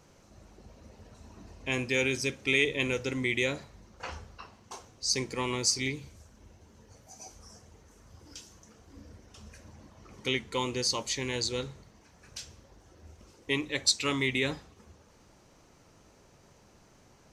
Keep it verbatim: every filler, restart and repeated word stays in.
and there is a play and other media synchronously. Click on this option as well. In extra media,